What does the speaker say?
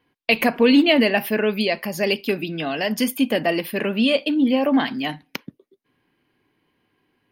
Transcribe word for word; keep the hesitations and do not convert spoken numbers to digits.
È capolinea della ferrovia Casalecchio-Vignola gestita dalle Ferrovie Emilia-Romagna.